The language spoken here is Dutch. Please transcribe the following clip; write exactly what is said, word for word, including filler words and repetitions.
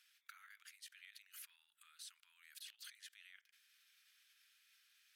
elkaar hebben geïnspireerd. In ieder geval, uh, Sampaoli heeft het slot geïnspireerd.